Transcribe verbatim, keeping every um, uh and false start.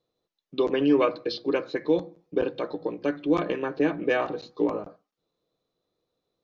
Domeinu bat eskuratzeko bertako kontaktua ematea beharrezkoa da.